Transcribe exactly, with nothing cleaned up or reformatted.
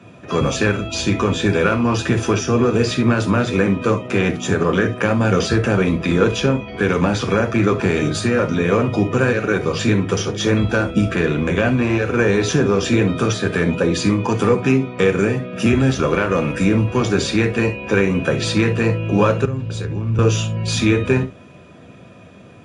Conocer, si consideramos que fue solo décimas más lento que el Chevrolet Camaro Z veintiocho, pero más rápido que el Seat León Cupra R doscientos ochenta y que el Megane R S doscientos setenta y cinco Trophy R, quienes lograron tiempos de siete, treinta y siete, cuatro segundos, siete,